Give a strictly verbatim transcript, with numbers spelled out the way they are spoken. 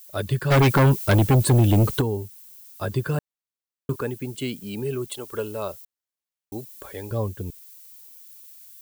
అధికారికం అనిపించని లింక్తో అధికారికం కనిపించే ఈమెయిల్ వచ్చినప్పుడల్లా భయంగా ఉంటుంది.